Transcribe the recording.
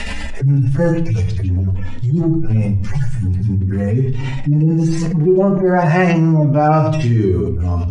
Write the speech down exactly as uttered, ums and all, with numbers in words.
In the first festival, you plant presents in the bread, and in the second, you don't bear a hang about you.